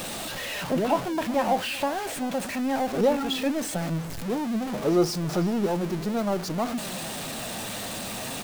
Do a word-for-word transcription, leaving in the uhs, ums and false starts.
Und ja. Kochen macht ja auch Spaß, ne? Das kann ja auch irgendwie ja. Schönes sein. Ja, genau. Also das versuche ich auch mit den Kindern halt zu machen.